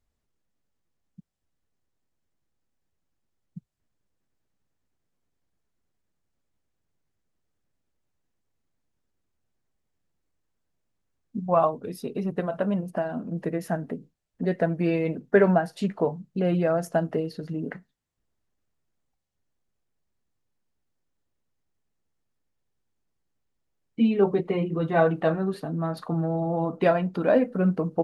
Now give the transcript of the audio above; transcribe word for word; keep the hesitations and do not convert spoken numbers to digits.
Wow, ese, ese tema también está interesante. Yo también, pero más chico, leía bastante esos libros. Y lo que te digo, ya ahorita me gustan más como de aventura, de pronto un